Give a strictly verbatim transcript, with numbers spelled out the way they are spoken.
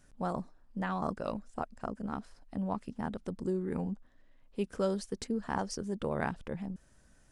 Well, now I'll go, thought Kalganov, and walking out of the blue room, he closed the two halves of the door after him.